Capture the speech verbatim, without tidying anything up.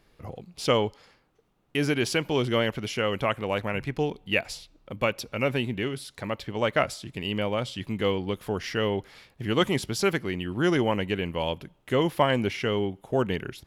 home. So is it as simple as going after the show and talking to like-minded people? Yes. But another thing you can do is come up to people like us. You can email us. You can go look for show. If you're looking specifically and you really want to get involved, go find the show coordinators,